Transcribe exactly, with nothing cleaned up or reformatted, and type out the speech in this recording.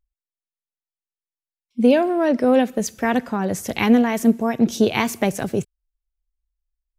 The overall goal of this protocol is to analyze important key aspects of Ethereum